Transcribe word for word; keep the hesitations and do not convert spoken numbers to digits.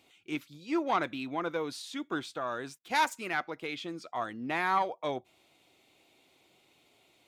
If you want to be one of those superstars, casting applications are now open.